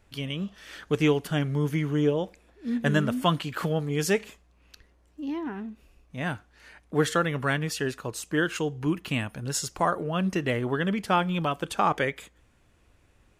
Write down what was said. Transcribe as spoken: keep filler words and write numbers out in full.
beginning with the old-time movie reel, mm-hmm. and then the funky, cool music. Yeah. Yeah. We're starting a brand new series called Spiritual Boot Camp, and this is part one today. We're going to be talking about the topic,